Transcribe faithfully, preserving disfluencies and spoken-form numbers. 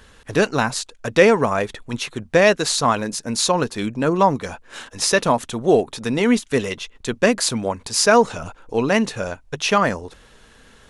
And at last a day arrived when she could bear the silence and solitude no longer, and set off to walk to the nearest village to beg someone to sell her or lend her a child.